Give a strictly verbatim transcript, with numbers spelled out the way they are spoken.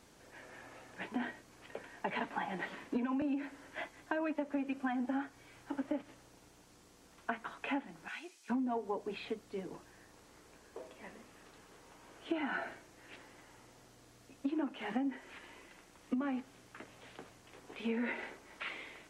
Brenda, I got a plan. You know me. I always have crazy plans, huh? How about this? I call Kevin, right? He'll know what we should do. Kevin? Yeah. You know Kevin. My dear